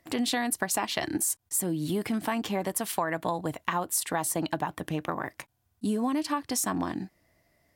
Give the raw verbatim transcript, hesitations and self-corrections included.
insurance for sessions, so you can find care that's affordable without stressing about the paperwork. You want to talk to someone